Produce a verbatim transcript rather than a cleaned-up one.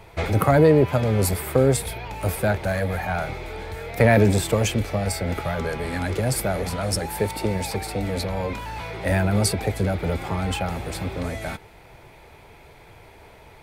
The Crybaby pedal was the first effect I ever had. I think I had a Distortion Plus and a Crybaby, and I guess that was, I was like fifteen or sixteen years old, and I must have picked it up at a pawn shop or something like that.